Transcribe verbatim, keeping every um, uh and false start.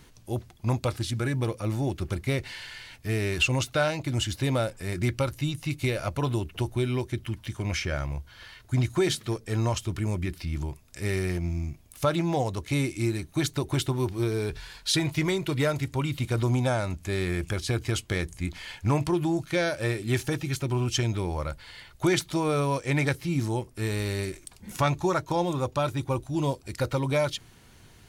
o non parteciperebbero al voto, perché eh, sono stanchi di un sistema eh, dei partiti che ha prodotto quello che tutti conosciamo. Quindi questo è il nostro primo obiettivo, ehm, fare in modo che eh, questo, questo eh, sentimento di antipolitica dominante per certi aspetti non produca eh, gli effetti che sta producendo ora. Questo è negativo, eh, fa ancora comodo da parte di qualcuno catalogarci